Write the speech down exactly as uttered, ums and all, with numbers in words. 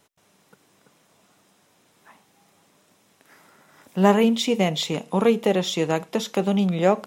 La reincidència o reiteració d'actes que donin lloc